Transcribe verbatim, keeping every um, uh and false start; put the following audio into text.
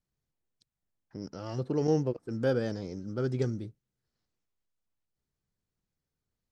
انا على طول عموما ببقى في امبابة، يعني امبابة دي جنبي.